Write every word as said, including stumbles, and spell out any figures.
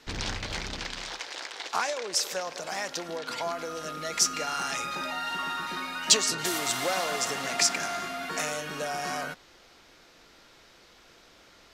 I always felt that I had to work harder than the next guy just to do as well as the next guy. And uh,